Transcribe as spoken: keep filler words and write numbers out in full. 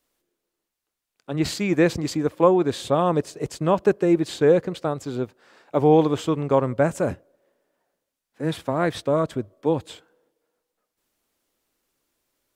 And you see this, and you see the flow of this psalm. It's, it's not that David's circumstances have, have all of a sudden gotten better. Verse five starts with but.